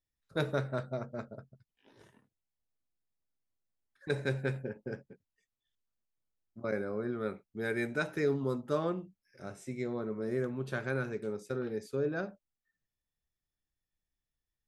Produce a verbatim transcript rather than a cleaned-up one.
Bueno, Wilmer, me orientaste un montón, así que bueno, me dieron muchas ganas de conocer Venezuela.